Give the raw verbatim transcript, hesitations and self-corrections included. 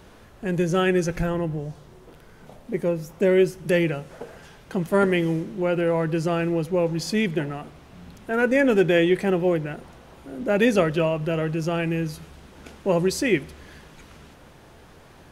and design is accountable because there is data confirming whether our design was well received or not. And at the end of the day, you can't avoid that. That is our job, that our design is well received.